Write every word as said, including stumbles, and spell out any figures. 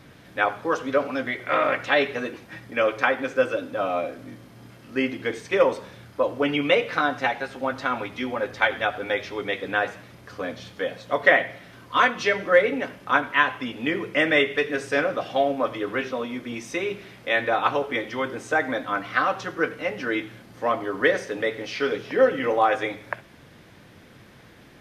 Now, of course, we don't want to be uh, tight because, you know, tightness doesn't uh, lead to good skills. But when you make contact, that's the one time we do want to tighten up and make sure we make a nice clenched fist. Okay, I'm Jim Graydon. I'm at the new M A Fitness Center, the home of the original U B C, and uh, I hope you enjoyed this segment on how to prevent injury from your wrist and making sure that you're utilizing